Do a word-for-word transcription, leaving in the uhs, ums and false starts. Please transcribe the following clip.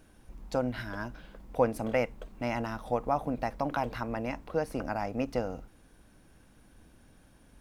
จนหาผลสำเร็จในอนาคตว่าคุณแตกต้องการทำอันเนี้ยเพื่อสิ่งอะไรไม่เจอ